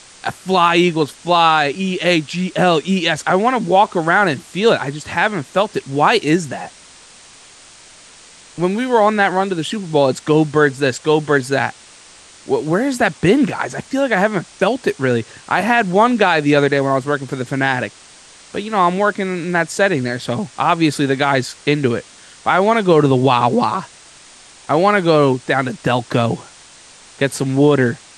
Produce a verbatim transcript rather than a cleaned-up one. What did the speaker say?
Fly, Eagles, fly, E A G L E S. I want to walk around and feel it. I just haven't felt it. Why is that? When we were on that run to the Super Bowl, it's go Birds this, go Birds that. Where has that been, guys? I feel like I haven't felt it, really. I had one guy the other day when I was working for the Fanatic. But, you know, I'm working in that setting there, so obviously the guy's into it. But I want to go to the Wawa. I want to go down to Delco, get some water.